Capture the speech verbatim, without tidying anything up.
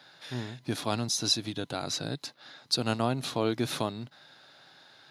Mhm. Wir freuen uns, dass ihr wieder da seid, zu einer neuen Folge von